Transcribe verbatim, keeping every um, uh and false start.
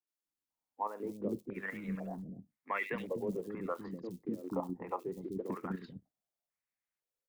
ma olen ikka aktiivne inimene. Ma ei tõmba kodus kindlasti soppi all ega püstita nurgas.